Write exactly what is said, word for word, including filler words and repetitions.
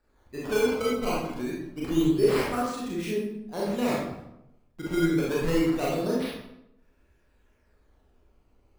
It's so incompatible between this Constitution and law to prove that the same government